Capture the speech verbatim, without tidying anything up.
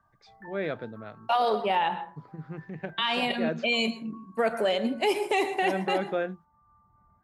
It's way up in the mountains. Oh yeah. I am yeah, in Brooklyn. I'm in Brooklyn.